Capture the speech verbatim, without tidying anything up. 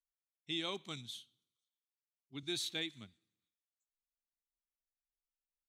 He opens with this statement.